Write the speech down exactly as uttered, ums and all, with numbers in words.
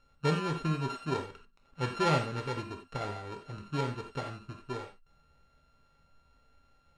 When you receive a sword, or join anybody with fellow and he understands his work.